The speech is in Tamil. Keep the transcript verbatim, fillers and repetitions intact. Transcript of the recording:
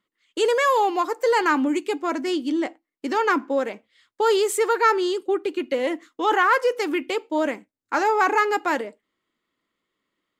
இனிமே உன் முகத்துல நான் முழிக்க போறதே இல்ல. இதோ நான் போறேன். போய் சிவகாமியும் கூட்டிக்கிட்டு ஓ ராஜ்யத்தை விட்டே போறேன். அதோ வர்றாங்க பாரு.